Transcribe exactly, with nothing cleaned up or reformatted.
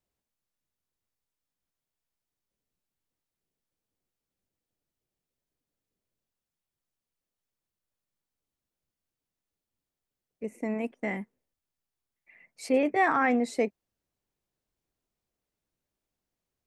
Kesinlikle. Şeyi de aynı şey.